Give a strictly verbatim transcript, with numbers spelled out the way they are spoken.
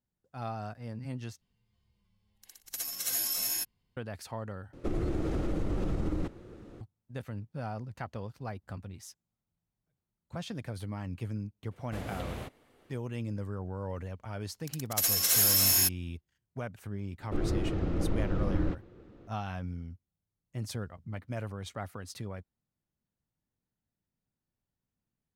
uh, and, and just products harder. Different uh, capital-like companies. Question that comes to mind, given your point about building in the real world, I was thinking about this during the Web three conversations we had earlier. Um, insert like metaverse reference to like